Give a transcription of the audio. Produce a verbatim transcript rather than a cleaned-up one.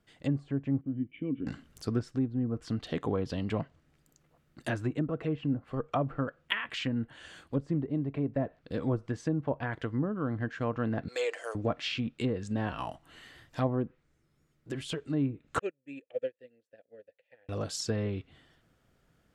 and searching for your children. So this leaves me with some takeaways, Angel. As the implication for of her action would seem to indicate that it was the sinful act of murdering her children that made her what she is now. However, there certainly could be other things that were the catalyst, say